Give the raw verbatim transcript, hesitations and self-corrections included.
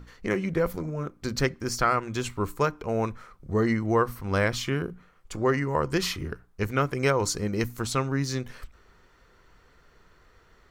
you know, you definitely want to take this time and just reflect on where you were from last year to where you are this year, if nothing else. And if for some reason